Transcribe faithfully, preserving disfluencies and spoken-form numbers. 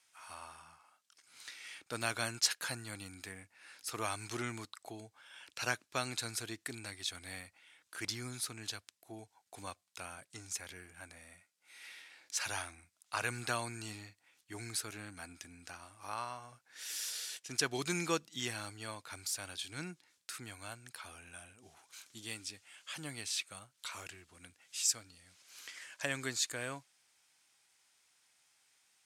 아, 떠나간 착한 연인들 서로 안부를 묻고 다락방 전설이 끝나기 전에 그리운 손을 잡고 고맙다 인사를 하네. 사랑, 아름다운 일, 용서를 만든다. 아, 진짜 모든 것 이해하며 감싸 안아주는 투명한 가을날 오후. 이게 이제 한영애 씨가 가을을 보는 시선이에요. 하영근 씨가요,